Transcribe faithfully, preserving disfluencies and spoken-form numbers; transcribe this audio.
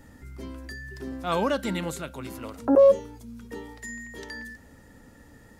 Ahora tenemos la coliflor.